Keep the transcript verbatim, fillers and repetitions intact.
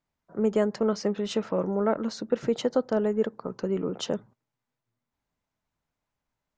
Mediante una semplice formula, la superficie totale di raccolta di luce.